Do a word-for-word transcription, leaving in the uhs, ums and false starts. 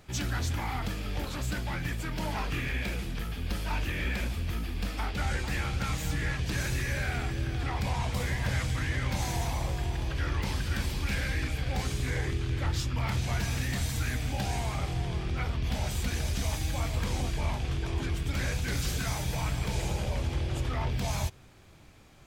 Кошмар, ужасы больницы мух. Один, один, отдай мне на съедение кровавый эмбрион. Хирург из преисподней, кошмар больницы мух. Наркоз идет по трубам, ты встретишься в аду с кровавым.